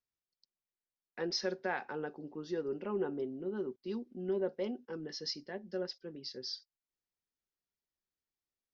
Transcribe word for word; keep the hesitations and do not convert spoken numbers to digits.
Encertar en la conclusió d'un raonament no deductiu no depèn amb necessitat de les premisses.